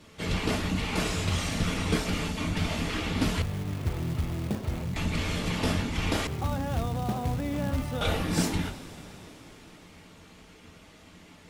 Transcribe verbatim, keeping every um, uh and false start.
I have all the answers.